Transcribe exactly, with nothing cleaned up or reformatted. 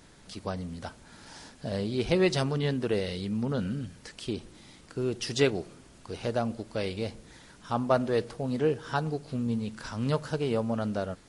기관입니다. 이 해외 자문위원들의 임무는 특히 그 주재국, 그 해당 국가에게 한반도의 통일을 한국 국민이 강력하게 염원한다는